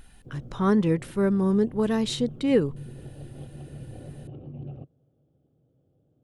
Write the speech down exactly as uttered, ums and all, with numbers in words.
I pondered for a moment what I should do.